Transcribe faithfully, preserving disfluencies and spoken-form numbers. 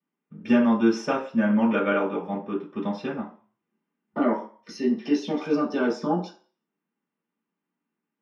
Bien en deçà finalement de la valeur de revente pot potentielle? Alors, c'est une question très intéressante.